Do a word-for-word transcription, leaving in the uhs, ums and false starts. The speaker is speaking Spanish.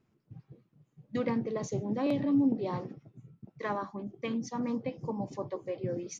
Durante la Segunda Guerra Mundial, trabajó intensamente como fotoperiodista.